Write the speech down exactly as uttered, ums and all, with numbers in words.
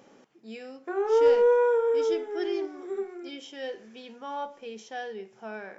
you should you should put in you should be more patient with her